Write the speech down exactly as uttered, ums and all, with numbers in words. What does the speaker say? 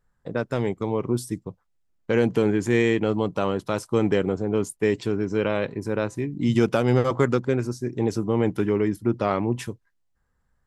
Era también como rústico. Pero entonces eh, nos montamos para escondernos en los techos, eso era, eso era así. Y yo también me acuerdo que en esos, en esos momentos yo lo disfrutaba mucho.